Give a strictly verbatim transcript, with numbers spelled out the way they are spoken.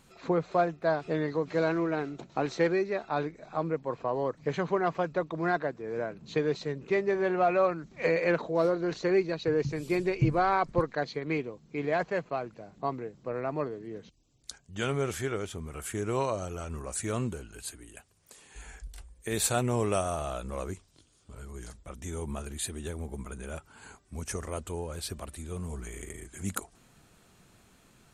Fue falta en el gol que le anulan al Sevilla, al hombre, por favor. Eso fue una falta como una catedral. Se desentiende del balón eh, el jugador del Sevilla, se desentiende y va por Casemiro. Y le hace falta. Hombre, por el amor de Dios. Yo no me refiero a eso, me refiero a la anulación del de Sevilla. Esa no la, no la vi. El partido Madrid-Sevilla, como comprenderá, mucho rato a ese partido no le dedico.